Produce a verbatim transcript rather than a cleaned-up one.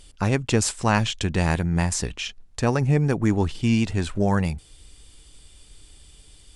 I have just flashed to Dad a message, telling him that we will heed his warning.